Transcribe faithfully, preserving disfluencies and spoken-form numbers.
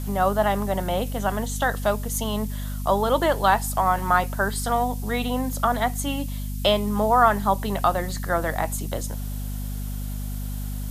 know that I'm going to make is I'm going to start focusing a little bit less on my personal readings on Etsy and more on helping others grow their Etsy business.